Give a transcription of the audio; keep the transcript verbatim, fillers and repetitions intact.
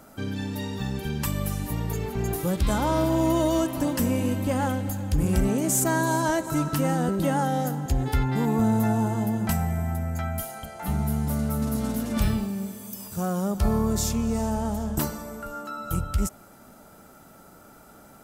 बताओ तुम्हें क्या मेरे साथ क्या क्या हुआ, खामोशियाँ